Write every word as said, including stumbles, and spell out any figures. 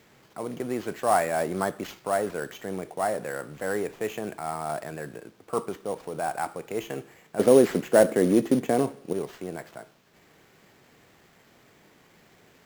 I would give these a try. Uh, you might be surprised they're extremely quiet. They're very efficient, uh, and they're purpose-built for that application. As always, subscribe to our YouTube channel. We will see you next time.